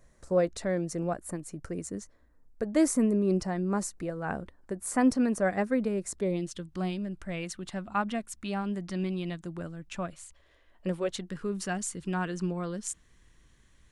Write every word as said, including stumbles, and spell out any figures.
employ terms in what sense he pleases, but this in the meantime must be allowed, that sentiments are every day experienced of blame and praise which have objects beyond the dominion of the will or choice, and of which it behooves us, if not as moralists,